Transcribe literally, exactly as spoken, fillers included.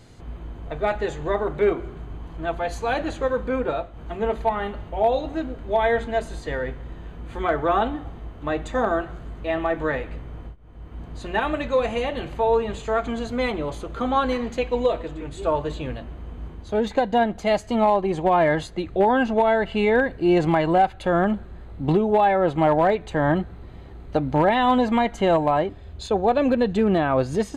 I've got this rubber boot. Now if I slide this rubber boot up, I'm going to find all of the wires necessary for my run, my turn, and my brake. So now I'm going to go ahead and follow the instructions as manual, so come on in and take a look as we install this unit. So I just got done testing all these wires. The orange wire here is my left turn, blue wire is my right turn, the brown is my tail light. So what I'm going to do now is this is